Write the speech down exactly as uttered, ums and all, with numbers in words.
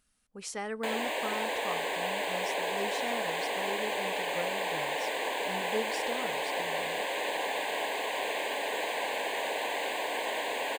We sat around the fire talking as the blue shadows faded into gray dusk and the big stars came out.